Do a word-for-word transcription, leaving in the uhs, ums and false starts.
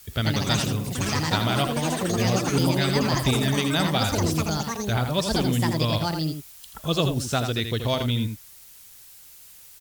éppen meghatározó számára, de az önmagában a tényen még nem változik. Tehát az, hogy mondjuk a, az a húsz százalék vagy harminc